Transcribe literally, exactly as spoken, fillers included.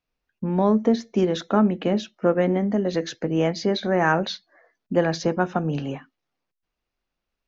Moltes tires còmiques provenen de les experiències reals de la seva família.